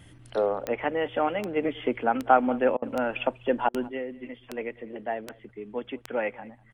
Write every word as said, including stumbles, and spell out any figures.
তো এখানে এসে অনেক জিনিস শিখলাম, তার মধ্যে সবচেয়ে ভালো যে জিনিসটা লেগেছে যে ডাইভার্সিটি, বৈচিত্র্য এখানে